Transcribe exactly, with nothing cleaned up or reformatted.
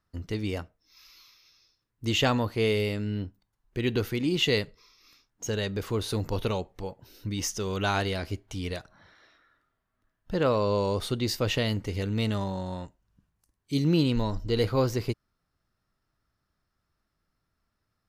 via. Diciamo che mh, periodo felice sarebbe forse un po' troppo, visto l'aria che tira, però soddisfacente che almeno il minimo delle cose che